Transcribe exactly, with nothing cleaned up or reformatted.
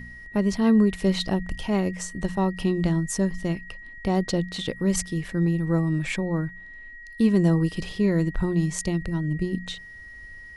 By the time we'd fished up the kegs, the fog came down so thick, Dad judged it risky for me to row him ashore, even though we could hear the ponies stamping on the beach.